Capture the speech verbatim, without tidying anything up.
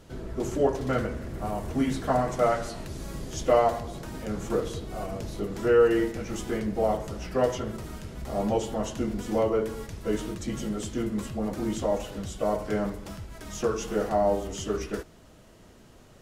The Fourth Amendment, uh, police contacts, stops, and frisks. Uh, it's a very interesting block of instruction. Uh, most of my students love it, basically teaching the students when a police officer can stop them, search their house, or search their